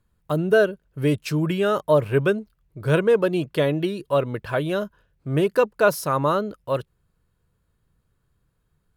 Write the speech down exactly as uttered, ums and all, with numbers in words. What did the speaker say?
अंदर, वे चूड़ियाँ और रिबन, घर में बनी कैंडी और मिठाइयाँ, मेकअप का सामान और